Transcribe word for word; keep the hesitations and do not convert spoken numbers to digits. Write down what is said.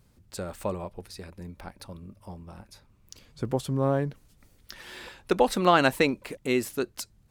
uh, follow-up obviously had an impact on, on that. So bottom line? The bottom line, I think, is that